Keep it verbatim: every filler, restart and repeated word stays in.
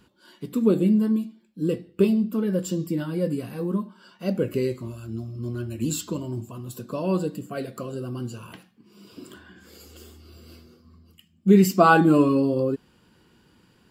E tu vuoi vendermi le pentole da centinaia di euro? È perché non, non anneriscono, non fanno queste cose, ti fai le cose da mangiare. Vi risparmio